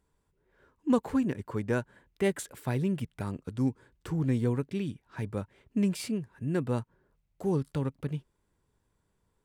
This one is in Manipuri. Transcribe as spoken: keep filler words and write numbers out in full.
ꯃꯈꯣꯏꯅ ꯑꯩꯈꯣꯏꯗ ꯇꯦꯛꯁ ꯐꯥꯏꯂꯤꯡꯒꯤ ꯇꯥꯡ ꯑꯗꯨ ꯊꯨꯅ ꯌꯧꯔꯛꯂꯤ ꯍꯥꯏꯕ ꯅꯤꯡꯁꯤꯡꯍꯟꯅꯕ ꯀꯣꯜ ꯇꯧꯔꯛꯄꯅꯤ꯫